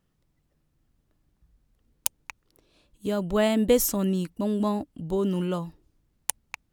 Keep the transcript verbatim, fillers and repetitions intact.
Yɔ́buɛ ḿbé sɔ́ni kpɔ́kpɔ́ bónú lɔ́.